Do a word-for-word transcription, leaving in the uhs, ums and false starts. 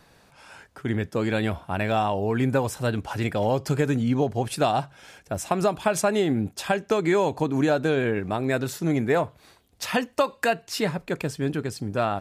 그림의 떡이라뇨. 아내가 어울린다고 사다 준 바지니까 어떻게든 입어봅시다. 자, 삼삼팔사 님, 찰떡이요. 곧 우리 아들, 막내 아들 수능인데요. 찰떡같이 합격했으면 좋겠습니다.